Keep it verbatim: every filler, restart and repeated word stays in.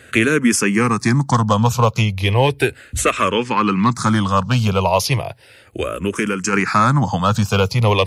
انقلاب سيارة قرب مفرق جينوت سحروف على المدخل الغربي للعاصمة، ونقل الجريحان وهما في ثلاثين والأربعين